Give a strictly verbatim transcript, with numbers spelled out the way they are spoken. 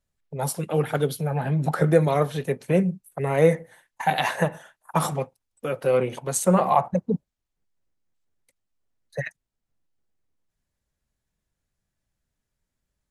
انا اصلا اول حاجه بسم الله الرحمن الرحيم بكره دي ما اعرفش كانت فين، انا ايه ه- هخبط تواريخ، بس انا اعتقد.